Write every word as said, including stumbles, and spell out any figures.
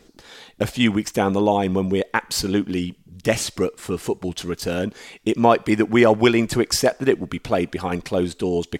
a few weeks down the line when we're absolutely desperate for football to return, it might be that we are willing to accept that it will be played behind closed doors